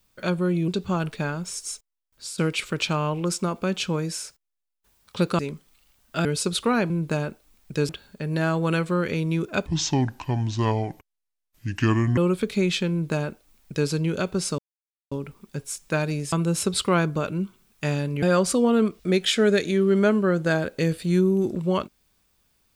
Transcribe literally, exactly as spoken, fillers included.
Wherever you do podcasts, search for Childless Not by Choice. Click on uh, subscribe. That there's and now whenever a new episode comes out, you get a notification that there's a new episode. It's that easy. On the subscribe button. And I also want to make sure that you remember that if you want